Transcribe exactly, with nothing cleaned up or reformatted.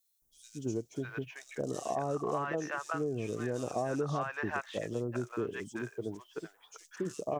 Düzelir çünkü yani aile ya ben şunu inanıyorum yani aile her şeydir. Yani ben özellikle bunu söylemek istiyorum. Çünkü